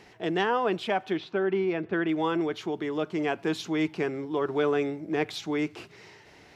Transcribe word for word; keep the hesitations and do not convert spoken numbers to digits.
And now in chapters thirty and thirty-one, which we'll be looking at this week and, Lord willing, next week,